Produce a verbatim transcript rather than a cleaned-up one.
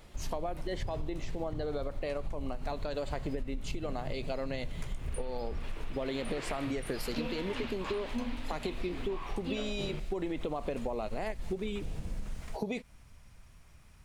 সবার যে সব দিন সমান যাবে ব্যাপারটা এরকম না। কালকে হয়তো সাকিবের দিন ছিল না, এই কারণে ও বোলিংয়ে বেশ রান দিয়ে ফেলছে, কিন্তু এমনিতে কিন্তু সাকিব কিন্তু খুবই পরিমিত মাপের বলার, হ্যাঁ খুবই খুবই